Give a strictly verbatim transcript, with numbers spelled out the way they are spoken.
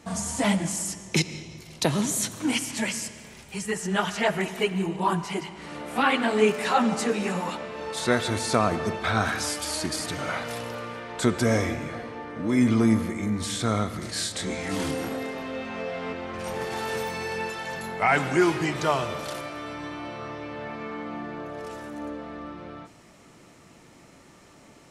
Sense. It does? Mistress, is this not everything you wanted? Finally come to you. Set aside the past, sister. Today, we live in service to you. Thy will be done.